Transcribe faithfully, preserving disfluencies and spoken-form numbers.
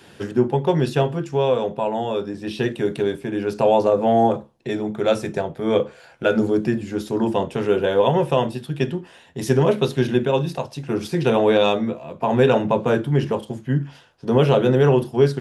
jeux vidéo point com, mais c'est un peu, tu vois, en parlant euh, des échecs euh, qu'avaient fait les jeux Star Wars avant. Et donc euh, là, c'était un peu euh, la nouveauté du jeu solo. Enfin, tu vois, j'avais vraiment fait un petit truc et tout. Et c'est dommage parce que je l'ai perdu cet article. Je sais que je l'avais envoyé à- à- par mail à mon papa et tout, mais je le retrouve plus. C'est dommage, j'aurais bien aimé le retrouver. Parce que